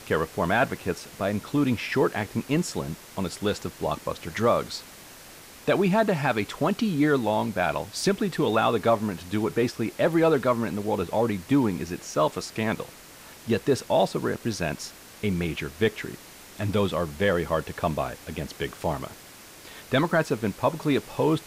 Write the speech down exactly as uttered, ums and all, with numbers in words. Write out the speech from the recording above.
healthcare reform advocates by including short-acting insulin on its list of blockbuster drugs. That we had to have a twenty-year-long battle simply to allow the government to do what basically every other government in the world is already doing is itself a scandal. Yet this also represents a major victory, and those are very hard to come by against Big Pharma. Democrats have been publicly opposed